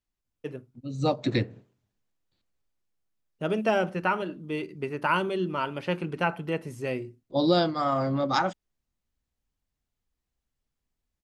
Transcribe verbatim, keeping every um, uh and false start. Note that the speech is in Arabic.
كده. بالظبط كده. طب انت بتتعامل ب... بتتعامل مع المشاكل بتاعته ديت ازاي؟ والله ما ما بعرفش